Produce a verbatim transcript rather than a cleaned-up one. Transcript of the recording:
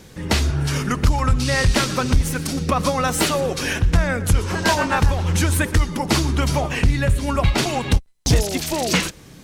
Le colonel galvanise ses troupes avant l'assaut. Un, deux, en avant, je sais que beaucoup devant, ils laisseront leur peau. J'ai ce qu'il faut.